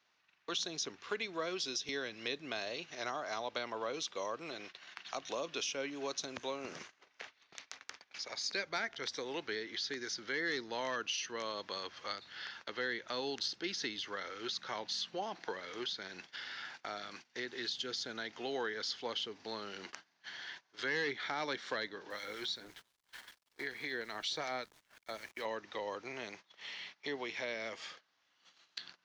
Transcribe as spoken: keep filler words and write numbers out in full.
We're seeing some pretty roses here in mid-May in our Alabama rose garden, and I'd love to show you what's in bloom. So I step back just a little bit. You see this very large shrub of uh, a very old species rose called swamp rose, and um, it is just in a glorious flush of bloom. Very highly fragrant rose, and we're here in our side uh, yard garden, and here we have